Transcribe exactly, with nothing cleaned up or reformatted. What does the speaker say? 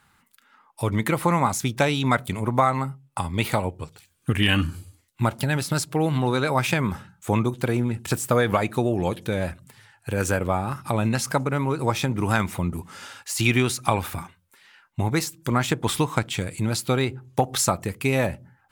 Od mikrofonu vás vítají Martin Urban a Michal Oplt. Dobrý den. Martine, my jsme spolu mluvili o vašem fondu, který představuje vlajkovou loď, to je rezerva, ale dneska budeme mluvit o vašem druhém fondu, Sirius Alpha. Mohl bys pro naše posluchače, investory, popsat, jaký je